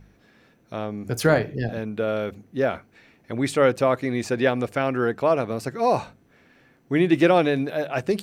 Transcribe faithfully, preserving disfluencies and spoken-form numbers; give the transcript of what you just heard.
Um, That's right. Yeah. And uh, yeah. And we started talking and he said, yeah, I'm the founder at Cloud Hub. I was like, oh, we need to get on. And I think